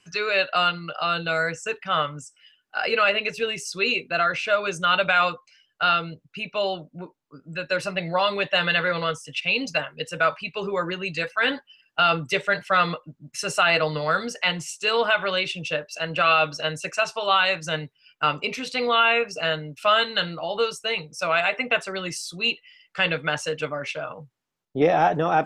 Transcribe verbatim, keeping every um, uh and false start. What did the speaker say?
do it on on our sitcoms. Uh, you know, I think it's really sweet that our show is not about um, people w- that there's something wrong with them and everyone wants to change them. It's about people who are really different, um, different from societal norms, and still have relationships and jobs and successful lives and um, interesting lives and fun and all those things. So I, I think that's a really sweet kind of message of our show. Yeah, no,